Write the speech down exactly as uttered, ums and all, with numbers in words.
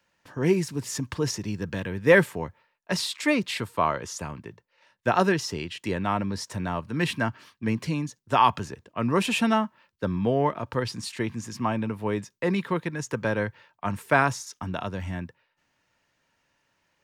Praise with simplicity the better. Therefore, a straight shofar is sounded. The other sage, the anonymous Tana of the Mishnah, maintains the opposite. On Rosh Hashanah, the more a person straightens his mind and avoids any crookedness, the better. On fasts, on the other hand,